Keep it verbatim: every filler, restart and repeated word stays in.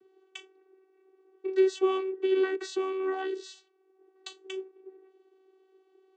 This one be like sunrise.